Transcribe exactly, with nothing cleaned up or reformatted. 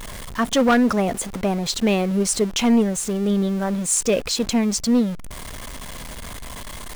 After one glance at the banished man, who stood tremulously leaning on his stick, she turned to me.